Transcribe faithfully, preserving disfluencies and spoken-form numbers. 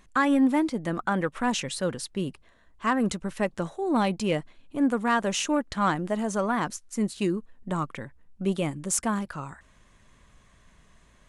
I invented them under pressure, so to speak, having to perfect the whole idea in the rather short time that has elapsed since you, Doctor, began the Sky Car.